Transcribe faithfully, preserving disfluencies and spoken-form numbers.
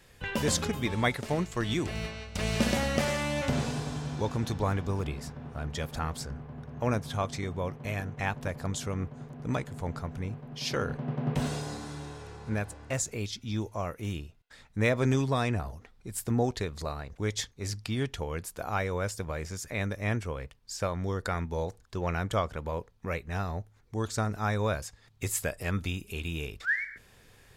This could be the microphone for you. Welcome to Blind Abilities. I'm Jeff Thompson. I wanted to talk to you about an app that comes from the microphone company, Shure. And that's S H U R E. And they have a new line out. It's the Motiv line, which is geared towards the iOS devices and the Android. Some work on both. The one I'm talking about right now works on iOS. It's the M V eighty-eight.